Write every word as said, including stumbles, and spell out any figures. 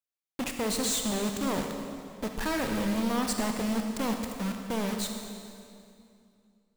which was a small dog, apparently the last dog in the dog pack was.